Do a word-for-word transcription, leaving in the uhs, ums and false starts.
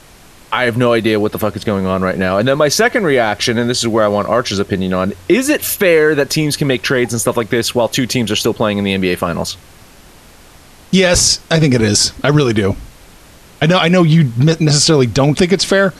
I have no idea what the fuck is going on right now. And then my second reaction, and this is where I want Arch's opinion on, is it fair that teams can make trades and stuff like this while two teams are still playing in the N B A Finals? Yes, I think it is. I really do. I know I know you necessarily don't think it's fair,